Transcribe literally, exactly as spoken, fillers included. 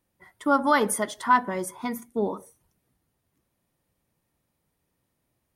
to avoid such typos henceforth.